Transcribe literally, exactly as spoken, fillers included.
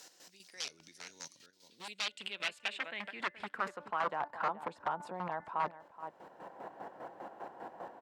That'd be great. That would be very welcome. Very welcome. We'd like to give a special thank you to Pico Supply dot com for sponsoring our pod.